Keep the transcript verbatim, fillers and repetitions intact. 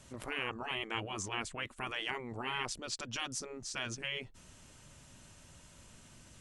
Fine rain that was last week for the young grass, Mister Judson, says he.